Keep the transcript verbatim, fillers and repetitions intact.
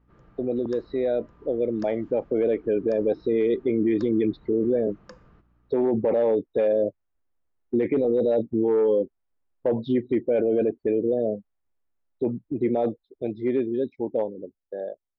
तो मतलब जैसे आप अगर माइनक्राफ्ट वगैरह खेलते हैं वैसे इंगेजिंग गेम्स खेल रहे हैं तो वो बड़ा होता है। लेकिन अगर आप वो पबजी फ्री फायर वगैरह खेल रहे हैं तो दिमाग धीरे धीरे छोटा होने लगता है।